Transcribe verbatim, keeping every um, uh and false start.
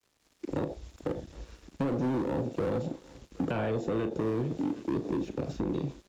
What dream of yours dies a little with each passing day?